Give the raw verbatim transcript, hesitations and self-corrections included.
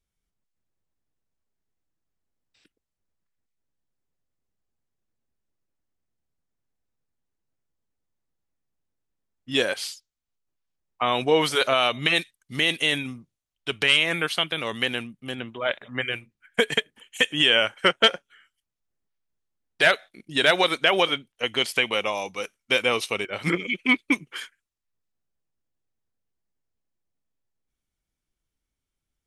Yes. Um, what was it? Uh, Men Men in the Band or something, or Men in Men in Black, Men in yeah. That yeah, that wasn't that wasn't a good statement at all, but that that was funny though.